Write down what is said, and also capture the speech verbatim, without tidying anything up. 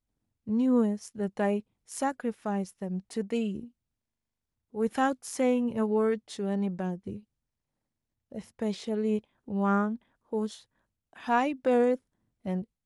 knewest that I sacrificed them to thee, without saying a word to anybody, especially one whose high birth and